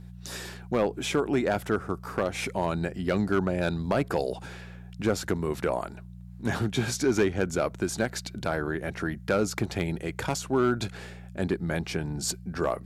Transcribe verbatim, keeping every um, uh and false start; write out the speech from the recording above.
Well, shortly after her crush on younger man Michael, Jessica moved on. Now, just as a heads up, this next diary entry does contain a cuss word, and it mentions drugs.